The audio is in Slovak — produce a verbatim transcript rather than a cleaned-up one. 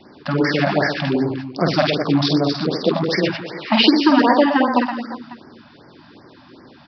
To už je aspoň od začiatku osemnásteho storočia. A ešte som rada tam tak